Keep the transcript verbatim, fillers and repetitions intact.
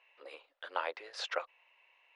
An idea struck